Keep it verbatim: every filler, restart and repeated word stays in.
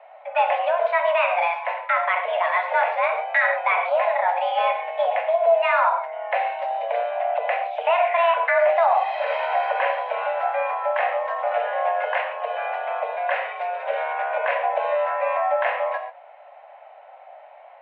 De dilluns a divendres, a partir de les dotze, amb Daniel Rodríguez i Cini Lleó. Sempre amb tu.